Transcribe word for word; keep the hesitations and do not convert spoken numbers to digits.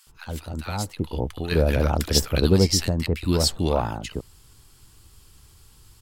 al fantastico oppure alle altre storie dove si sente più a suo agio.